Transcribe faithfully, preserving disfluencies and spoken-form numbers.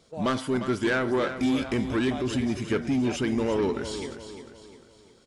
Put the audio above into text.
más fuentes de agua y en proyectos significativos e innovadores.